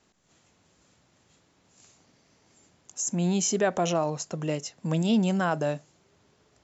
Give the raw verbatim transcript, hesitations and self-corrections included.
смени себя пожалуйста блядь мне не надо